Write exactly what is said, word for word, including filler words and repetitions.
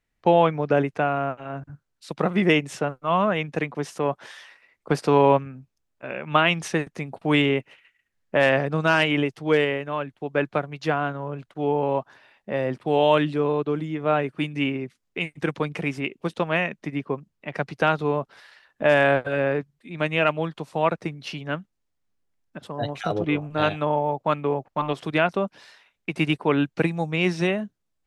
po' in modalità sopravvivenza, no? Entri in questo, questo mh, eh, mindset in cui eh, non hai le tue, no, il tuo bel parmigiano, il tuo, eh, il tuo olio d'oliva e quindi entri un po' in crisi. Questo a me, ti dico, è capitato eh, in maniera molto forte in Cina. Eh, Sono stato lì cavolo, un eh. anno quando, quando ho studiato e ti dico, il primo mese.